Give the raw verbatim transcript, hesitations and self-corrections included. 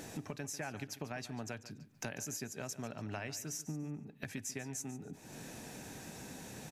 Potenziale? Gibt es Bereiche, wo man sagt, da ist es jetzt erstmal am leichtesten, Effizienzen